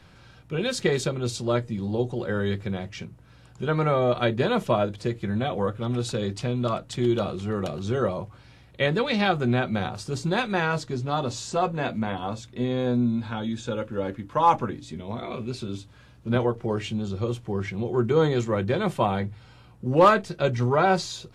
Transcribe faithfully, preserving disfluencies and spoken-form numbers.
But in this case, I'm going to select the local area connection. Then I'm going to identify the particular network, and I'm going to say ten dot two dot zero dot zero. And then we have the net mask. This net mask is not a subnet mask in how you set up your I P properties. You know, oh, this is the network portion, is the host portion. What we're doing is we're identifying what address